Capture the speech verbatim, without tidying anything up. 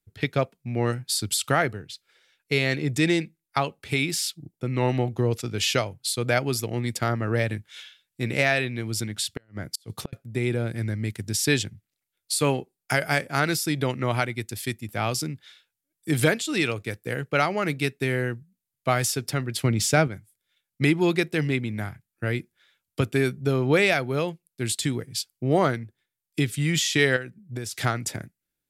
pick up more subscribers. And it didn't outpace the normal growth of the show. So that was the only time I ran an, an ad, and it was an experiment. So collect data and then make a decision. So I, I honestly don't know how to get to fifty thousand. Eventually it'll get there, but I want to get there by September twenty-seventh. Maybe we'll get there, maybe not, right? But the, the way I will, there's two ways. One, if you share this content,